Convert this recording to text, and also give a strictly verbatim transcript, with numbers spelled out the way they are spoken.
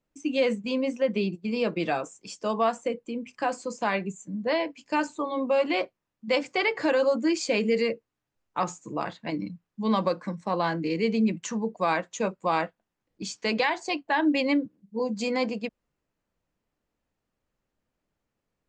gezdiğimizle de ilgili ya biraz. İşte o bahsettiğim Picasso sergisinde Picasso'nun böyle deftere karaladığı şeyleri astılar. Hani buna bakın falan diye. Dediğim gibi çubuk var, çöp var. İşte gerçekten benim bu Cinali gibi